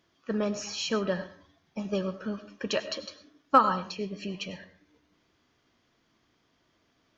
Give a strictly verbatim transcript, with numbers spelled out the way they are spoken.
The men's shoulder, and they were both projected far into the future.